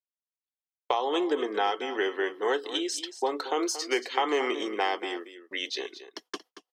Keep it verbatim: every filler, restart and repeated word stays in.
Following the Minabe River northeast, one comes to the Kamim-Inabe region.